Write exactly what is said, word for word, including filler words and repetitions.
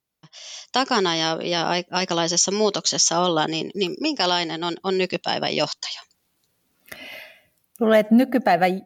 takana ja, ja aikalaisessa muutoksessa ollaan, niin, niin minkälainen on, on nykypäivän johtaja? Luulen, että nykypäivän